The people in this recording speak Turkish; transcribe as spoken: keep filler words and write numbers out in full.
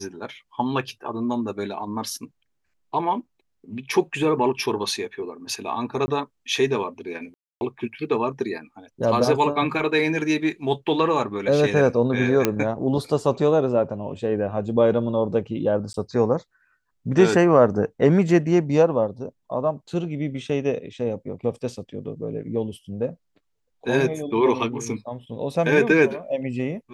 diziler. Hamlakit adından da böyle anlarsın. Ama bir çok güzel balık çorbası yapıyorlar mesela. Ankara'da şey de vardır yani. Balık kültürü de vardır yani. Hani Ya ben taze balık sana Ankara'da yenir diye bir mottoları var böyle evet evet şeylerin. onu Ee, biliyorum ya. Ulus'ta satıyorlar ya zaten o şeyde. Hacı Bayram'ın oradaki yerde satıyorlar. Bir de evet. şey vardı. Emice diye bir yer vardı. Adam tır gibi bir şeyde şey yapıyor. Köfte satıyordu böyle yol üstünde. Konya Evet yolunda doğru mıydı? haklısın. Samsun. O sen biliyor Evet musun evet. onu? Emice'yi?